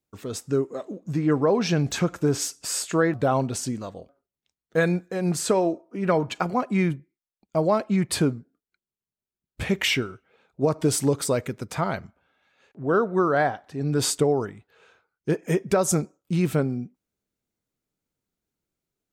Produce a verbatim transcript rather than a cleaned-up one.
surface, the uh, the erosion took this straight down to sea level. And and so, you know, I want you I want you to picture what this looks like at the time. Where we're at in this story, it, it doesn't even